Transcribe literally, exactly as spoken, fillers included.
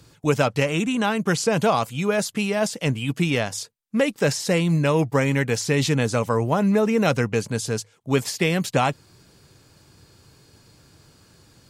with up to eighty-nine percent off U S P S and U P S. Make the same no-brainer decision as over one million other businesses with Stamps dot com.